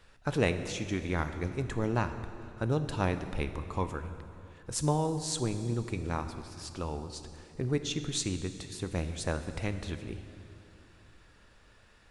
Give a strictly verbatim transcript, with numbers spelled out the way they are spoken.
At length she drew the article into her lap and untied the paper covering. A small swing looking-glass was disclosed, in which she proceeded to survey herself attentively.